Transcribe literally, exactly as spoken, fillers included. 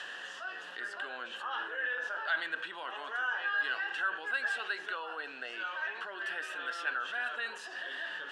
is going through, I mean, the people are going through, you know, terrible things, so they go and they protest in the center of Athens.